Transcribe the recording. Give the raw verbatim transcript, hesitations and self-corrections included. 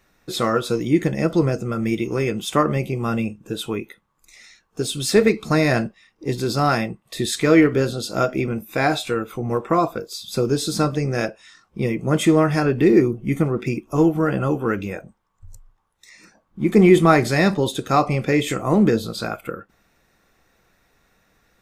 are so that you can implement them immediately and start making money this week. The specific plan is designed to scale your business up even faster for more profits. So this is something that, you know, once you learn how to do, you can repeat over and over again. You can use my examples to copy and paste your own business after.